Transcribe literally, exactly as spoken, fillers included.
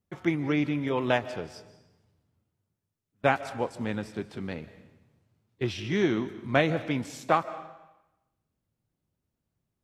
I've been reading your letters. That's what's ministered to me, is you may have been stuck